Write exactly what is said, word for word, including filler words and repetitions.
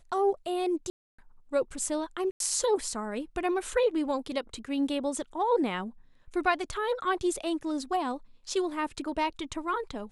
Oh, Anne, dear, wrote Priscilla, I'm so sorry, but I'm afraid we won't get up to Green Gables at all now, for by the time Auntie's ankle is well, she will have to go back to Toronto.